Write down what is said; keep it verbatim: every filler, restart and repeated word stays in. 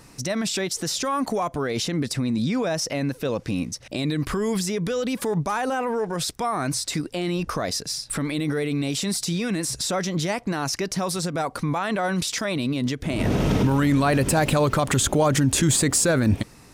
demonstrates the strong cooperation between the U S and the Philippines and improves the ability for bilateral response to any crisis. From integrating nations to units, Sergeant Jack Noska tells us about combined arms training in Japan. Marine Light Attack Helicopter Squadron two six seven